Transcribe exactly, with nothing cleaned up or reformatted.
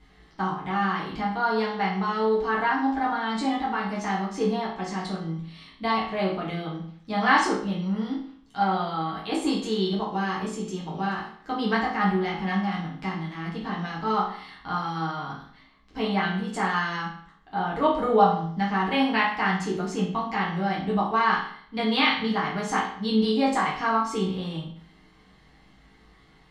ต่อได้ทั้งก็ยังแบ่งเบาภาระงบประมาณช่วยรัฐบาลกระจายวัคซีนให้ประชาชนได้เร็วกว่าเดิมอย่างล่าสุดเห็นเอ่อ เอส ซี จี เขาบอกว่า เอส ซี จี บอกว่าก็มีมาตรการดูแลพนักงานเหมือนกันนะที่ผ่านมาก็พยายามที่จะรวบรวมนะคะเร่งรัดการฉีดวัคซีนป้องกันด้วยโดยบอกว่าเดือนนี้มีหลายบริษัทยินดีที่จะจ่ายค่าวัคซีนเอง